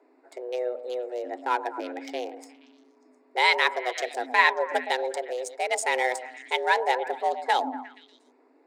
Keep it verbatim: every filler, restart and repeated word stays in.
to new U V lithography machines. Then, after the chips are fabbed, we put them into these data centers and run them to full tilt.